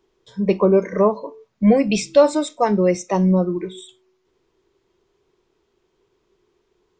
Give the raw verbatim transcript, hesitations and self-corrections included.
de color rojo, muy vistosos cuando están maduros.